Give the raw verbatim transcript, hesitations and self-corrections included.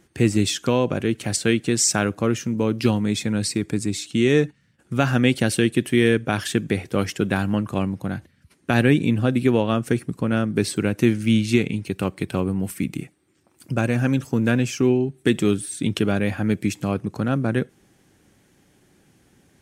پزشکا، برای کسایی که سر و کارشون با جامعه شناسی پزشکیه و همه کسایی که توی بخش بهداشت و درمان کار میکنن. برای اینها دیگه واقعا فکر میکنم به صورت ویژه این کتاب کتاب مفیدیه. برای همین خوندنش رو به جز این که برای همه پیشنهاد میکنم، برای